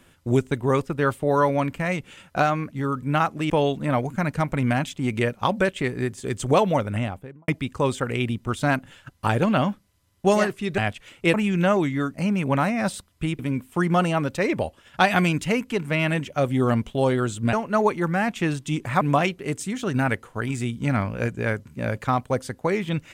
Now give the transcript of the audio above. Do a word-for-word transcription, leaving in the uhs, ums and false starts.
with the growth of their four oh one k. Um, you're not legal, you know, what kind of company match do you get? I'll bet you it's it's well more than half. It might be closer to eighty percent. I don't know. Well, yeah. if you match, it, how do you know you're, Amy, when I ask people having free money on the table, I, I mean, take advantage of your employer's match. Don't know what your match is. Do you, how might, it's usually not a crazy, you know, a, a, a complex equation.